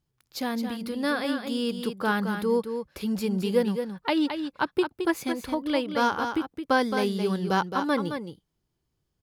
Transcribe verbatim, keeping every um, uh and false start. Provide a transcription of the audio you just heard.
ꯆꯥꯟꯕꯤꯗꯨꯅ ꯑꯩꯒꯤ ꯗꯨꯀꯥꯟ ꯑꯗꯨ ꯊꯤꯡꯖꯤꯟꯕꯤꯒꯅꯨ꯫ ꯑꯩ ꯑꯄꯤꯛꯄ ꯁꯦꯟꯊꯣꯛ ꯂꯩꯕ ꯑꯄꯤꯛꯄ ꯂꯩ ꯌꯣꯟꯕ ꯑꯃꯅꯤ꯫